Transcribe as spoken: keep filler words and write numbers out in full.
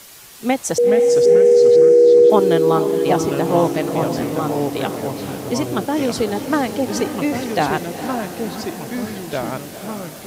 Metsästä, metsästä, metsästä, onnenlanttia, sitä Rogen onnenlanttia. Ja sitten mä tajusin, että mä en keksi yhtään. Mä en keksi yhtään.